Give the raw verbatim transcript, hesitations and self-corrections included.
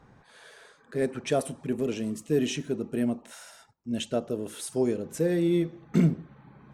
където част от привържениците решиха да приемат нещата в свои ръце и